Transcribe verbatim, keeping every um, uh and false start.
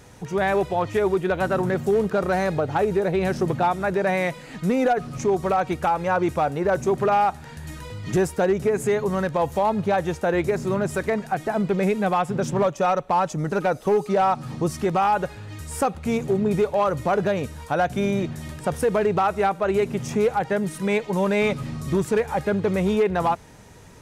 जो है वो पहुंचे हुए, जो लगातार उन्हें फोन कर रहे हैं, बधाई दे रहे हैं, शुभकामनाएं दे रहे हैं नीरज चोपड़ा की कामयाबी पर। नीरज चोपड़ा जिस तरीके से उन्होंने परफॉर्म किया, जिस तरीके से उन्होंने सेकंड अटेम्प्ट में ही नवासी दशमलव चार पांच मीटर का थ्रो किया, उसके बाद सबकी उम्मीदें और बढ़ गईं। हालांकि सबसे बड़ी बात यहां पर यह कि छह अटेम्प्ट्स में उन्होंने दूसरे अटेम्प्ट में ही ये नवासी